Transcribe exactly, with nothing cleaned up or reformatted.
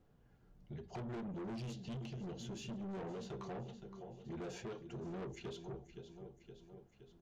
Les problèmes de logistique virent ceci d'une heure massacrante et l'affaire tourna au fiasco.